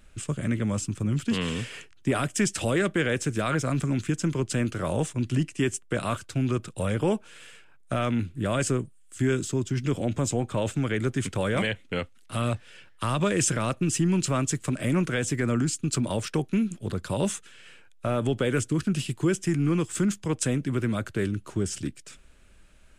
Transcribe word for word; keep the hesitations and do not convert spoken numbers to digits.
einfach einigermaßen vernünftig. Mhm. Die Aktie ist heuer bereits seit Jahresanfang um vierzehn Prozent rauf und liegt jetzt bei achthundert Euro. Ähm, ja, also für so zwischendurch en passant kaufen relativ teuer. Nee, ja. Äh, aber es raten siebenundzwanzig von einunddreißig Analysten zum Aufstocken oder Kauf, äh, wobei das durchschnittliche Kursziel nur noch fünf Prozent über dem aktuellen Kurs liegt.